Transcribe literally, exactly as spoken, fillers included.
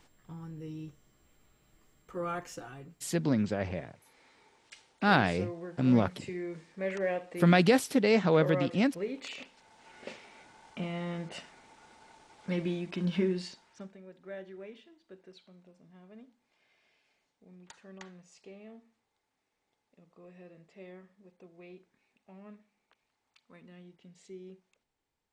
on the peroxide. Siblings I have. I so we're am lucky. To measure out the For my guest today, however, the answer bleach, and maybe you can use something with graduations, but this one doesn't have any. When we turn on the scale, it'll go ahead and tear with the weight on. Right now you can see